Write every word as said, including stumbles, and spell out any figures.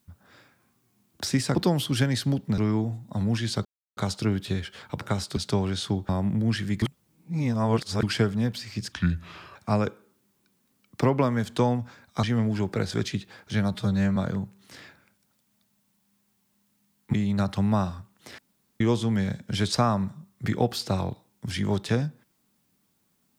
Psi sa potom sú ženy smutné a muži sa kastrujú tiež. A kastrujú z toho, že sú muži vykli. Nie, ale sa duševne, psychicky. Ale problém je v tom, a žijeme mužov presvedčiť, že na to nemajú. I na to má. Rozumie, že sám by obstal v živote,